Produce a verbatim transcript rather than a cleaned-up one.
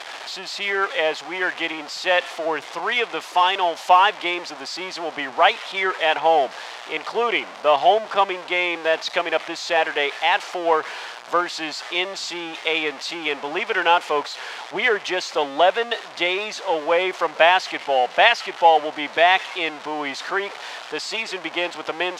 This is here as we are getting set for three of the final five games of the season. Will be right here at home, including the homecoming game that's coming up this Saturday at four versus N C A and T. And believe it or not, folks, we are just eleven days away from basketball. Basketball will be back in Buies Creek. The season begins with the men's